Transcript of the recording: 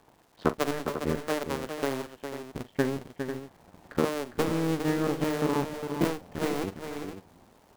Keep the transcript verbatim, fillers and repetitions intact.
supplemental info on the stream, stream, stream, stream, code, code, zero, zero, three, three.